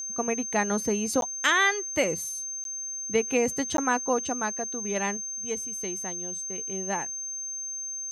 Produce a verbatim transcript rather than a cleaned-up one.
americano se hizo antes de que este chamaco o chamaca tuvieran dieciséis años de edad.